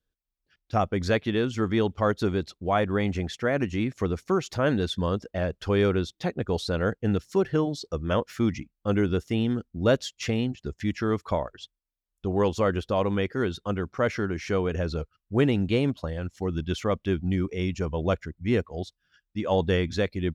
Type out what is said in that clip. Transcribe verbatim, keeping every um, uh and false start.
Top executives revealed parts of its wide-ranging strategy for the first time this month at Toyota's Technical Center in the foothills of Mount Fuji under the theme, Let's Change the Future of Cars. The world's largest automaker is under pressure to show it has a winning game plan for the disruptive new age of electric vehicles. The all-day executive